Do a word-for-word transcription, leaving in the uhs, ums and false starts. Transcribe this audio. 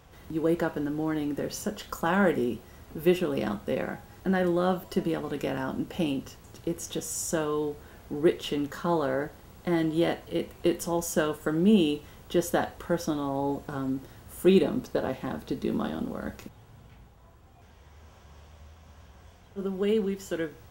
You wake up in the morning, there's such clarity visually out there. And I love to be able to get out and paint. It's just so rich in color, and yet it, it's also, for me, just that personal um, freedom that I have to do my own work. The way we've sort of